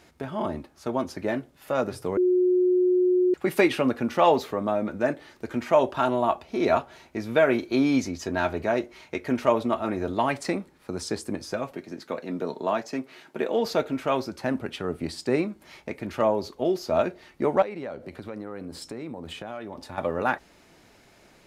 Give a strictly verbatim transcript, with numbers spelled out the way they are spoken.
behind. So once again, further story. If we feature on the controls for a moment then, the control panel up here is very easy to navigate. It controls not only the lighting for the system itself because it's got inbuilt lighting, but it also controls the temperature of your steam. It controls also your radio because when you're in the steam or the shower you want to have a relax.